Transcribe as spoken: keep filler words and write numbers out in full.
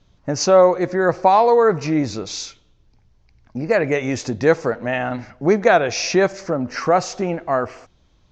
And so if you're a follower of Jesus, you got to get used to different, man. We've got to shift from trusting our